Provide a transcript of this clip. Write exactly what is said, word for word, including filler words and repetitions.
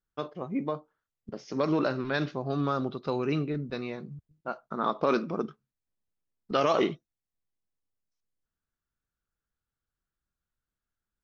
رهيبة. بس برضو الألمان فهم متطورين جدا يعني. لا أنا أعترض برضو. ده رأيي.